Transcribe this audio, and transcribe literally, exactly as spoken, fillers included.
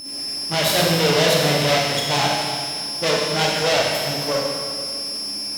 My seven-day resume job was not, quote, not correct, unquote.